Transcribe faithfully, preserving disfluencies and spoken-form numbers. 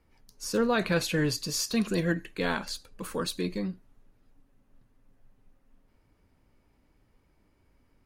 Sir Leicester is distinctly heard to gasp before speaking.